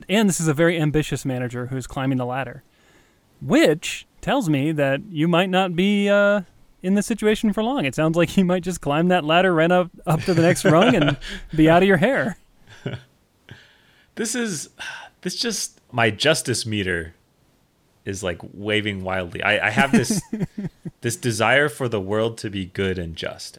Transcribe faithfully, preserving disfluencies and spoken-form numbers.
And this is a very ambitious manager who's climbing the ladder, which tells me that you might not be uh, in this situation for long. It sounds like you might just climb that ladder right up, up to the next rung and be out of your hair. This is, this just, my justice meter is like waving wildly. I, I have this this desire for the world to be good and just.